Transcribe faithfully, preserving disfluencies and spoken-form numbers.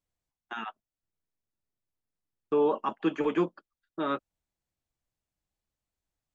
हाँ, तो अब तो जो जो